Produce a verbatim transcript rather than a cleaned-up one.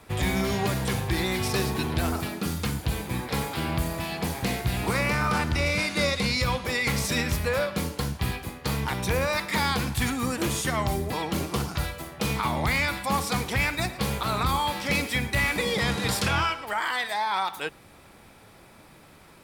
Do what your big sister done. Well, I dated your big sister. I took her to the show. I went for some candy. Along came Jim Dandy and they stuck right out the